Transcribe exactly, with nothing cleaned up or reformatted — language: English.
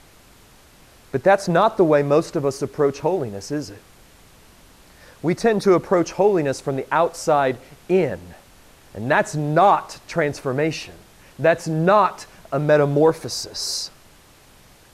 But that's not the way most of us approach holiness, is it? We tend to approach holiness from the outside in. And that's not transformation. That's not a metamorphosis.